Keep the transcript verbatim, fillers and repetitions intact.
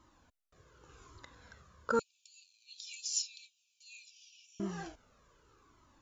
как бы если бы